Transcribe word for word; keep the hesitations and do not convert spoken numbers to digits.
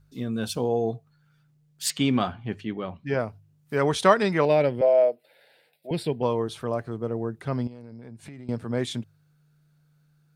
in this whole schema, if you will. Yeah. Yeah. We're starting to get a lot of uh, whistleblowers, for lack of a better word, coming in and, and feeding information.